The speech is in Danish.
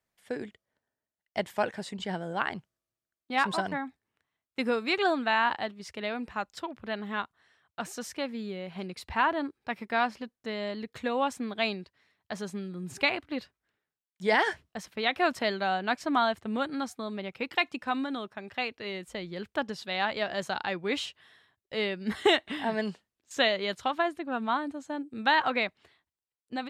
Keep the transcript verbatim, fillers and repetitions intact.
følt, at folk har syntes, jeg har været i vejen. Ja, okay. Sådan. Det kan jo i virkeligheden være, at vi skal lave en part to på den her, og så skal vi øh, have en ekspert ind, der kan gøre os lidt, øh, lidt klogere sådan rent, altså sådan videnskabeligt. Ja. Altså, for jeg kan jo tale dig nok så meget efter munden og sådan noget, men jeg kan ikke rigtig komme med noget konkret øh, til at hjælpe dig, desværre. Jeg, altså, I wish. Øhm, Amen. Så jeg tror faktisk, det kunne være meget interessant. Hvad? Okay. Når vi,